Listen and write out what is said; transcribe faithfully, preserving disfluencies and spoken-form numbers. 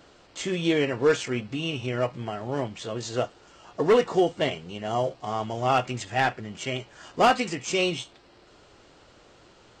two-year anniversary being here up in my room. So this is a, a really cool thing, you know. Um, a lot of things have happened and changed. A lot of things have changed